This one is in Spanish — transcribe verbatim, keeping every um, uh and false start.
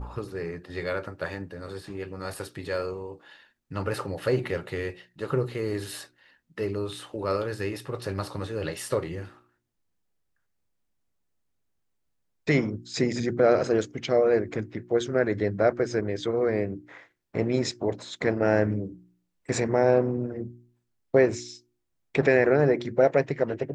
ojos de, de llegar a tanta gente. No sé si alguna vez has pillado nombres como Faker, que yo creo que es de los jugadores de esports el más conocido de la historia. Sí, sí, sí, sí, pero hasta yo he escuchado de él, que el tipo es una leyenda, pues en eso, en, en esports, que el man, que ese man, pues, que tenerlo en el equipo era prácticamente